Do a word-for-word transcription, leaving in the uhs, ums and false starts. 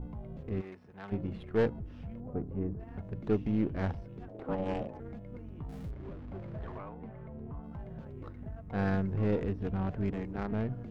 is an L E D strip, which is the W S twelve, and here is an Arduino Nano.